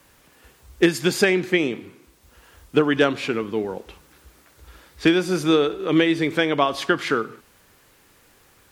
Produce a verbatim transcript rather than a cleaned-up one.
is the same theme, the redemption of the world. See, this is the amazing thing about Scripture.